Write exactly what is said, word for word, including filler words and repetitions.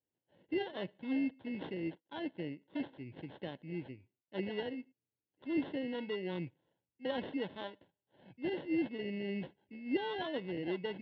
Here are three cliches I think Christy should stop using. Are you ready? Cliche number one, bless your heart. This usually means your elevator doesn't